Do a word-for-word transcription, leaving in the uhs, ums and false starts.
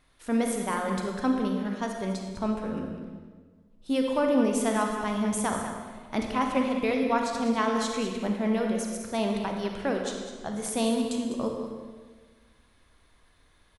for Missus Allen to accompany her husband to the pump room. He accordingly set off by himself, and Catherine had barely watched him down the street when her notice was claimed by the approach of the same two